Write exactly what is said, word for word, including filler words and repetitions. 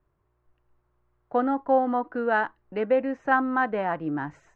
この項目はレベルさんまであります。